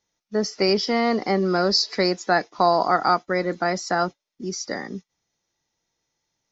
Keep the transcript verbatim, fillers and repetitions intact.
The station and most trains that call are operated by Southeastern.